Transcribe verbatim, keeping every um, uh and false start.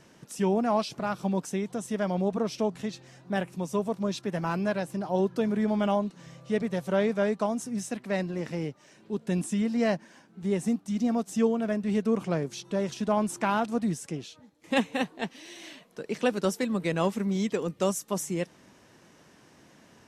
ansprechen. Man sieht das hier, wenn man am oberen Stock ist, merkt man sofort, man ist bei den Männern, es sind Autos im Raum umeinander. Hier bei den Frauen wollen ganz außergewöhnliche Utensilien. Wie sind deine Emotionen, wenn du hier durchläufst? Denkst du an das Geld, das du uns gibst? Ich glaube, das will man genau vermeiden und das passiert